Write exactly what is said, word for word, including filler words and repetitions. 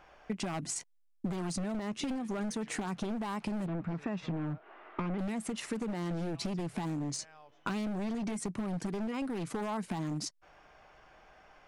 jobs. There was no matching of runs or tracking back in the unprofessional. On a message for the Man U T V fans, I am really disappointed and angry for our fans.